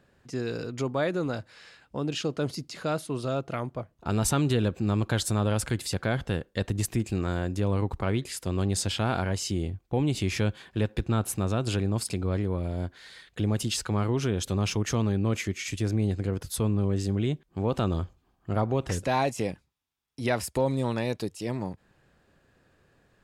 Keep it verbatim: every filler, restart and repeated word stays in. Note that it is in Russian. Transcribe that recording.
Джо Байдена, он решил отомстить Техасу за Трампа. А на самом деле, нам кажется, надо раскрыть все карты. Это действительно дело рук правительства, но не США, а России. Помните, еще лет пятнадцать назад Жириновский говорил о климатическом оружии, что наши ученые ночью чуть-чуть изменят гравитационную ось Земли. Вот оно, работает. Кстати, я вспомнил на эту тему.